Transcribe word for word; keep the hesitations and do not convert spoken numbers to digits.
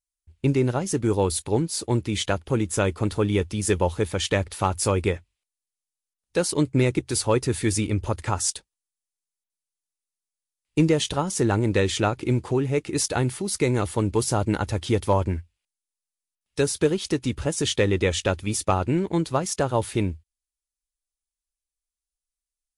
In den Reisebüros brumment's und die Stadtpolizei kontrolliert diese Woche verstärkt Fahrzeuge. Das und mehr gibt es heute für Sie im Podcast. In der Straße Langendelschlag im Kohlheck ist ein Fußgänger von Bussarden attackiert worden. Das berichtet die Pressestelle der Stadt Wiesbaden und weist darauf hin,